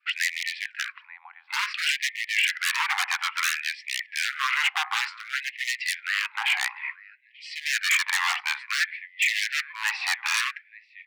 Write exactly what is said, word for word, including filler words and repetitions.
Нужны результаты. Можешь видеть, когда этот ранний ты можешь попасть в манипулятивные отношения. Следующий тревожный знак. Человек наседает.